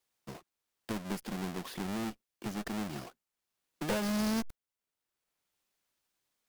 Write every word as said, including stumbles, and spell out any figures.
Тот быстро набух слюной и закаменел. «Да...»